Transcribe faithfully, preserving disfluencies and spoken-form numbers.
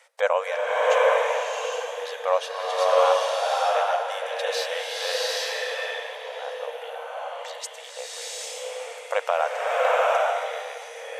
Però vi annuncio il mese prossimo ci sarà venerdì diciassette, una roba stile, quindi preparatevi.